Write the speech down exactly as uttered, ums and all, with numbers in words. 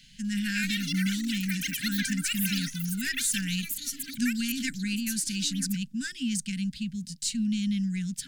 in the habit of knowing that the content's going to be up on the website, the way that radio stations make money is getting people to tune in in real